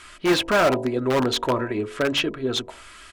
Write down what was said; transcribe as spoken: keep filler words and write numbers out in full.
He is proud of the enormous quantity of friendship he has acquired.